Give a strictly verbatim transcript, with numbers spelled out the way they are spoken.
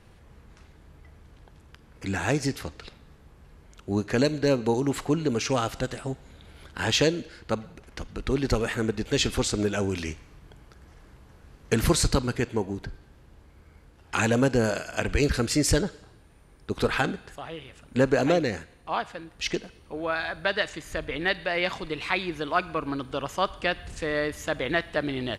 اللي عايز يتفضل. والكلام ده بقوله في كل مشروع هفتتحه، عشان طب طب بتقول لي طب احنا ما اديتناش الفرصه من الاول ليه؟ الفرصه طب ما كانت موجوده على مدى أربعين خمسين سنه دكتور حامد. صحيح يا فندم. لا بامانه يعني. اه يا فندم. مش كده؟ هو بدأ في السبعينات بقى ياخد الحيز الاكبر من الدراسات، كانت في السبعينات الثمانينات.